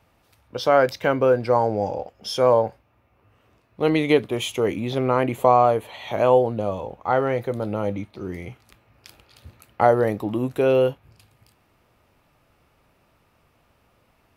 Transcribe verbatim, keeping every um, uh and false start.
besides Kemba and John Wall. So, let me get this straight. He's a ninety-five? Hell no. I rank him a ninety-three. I rank Luka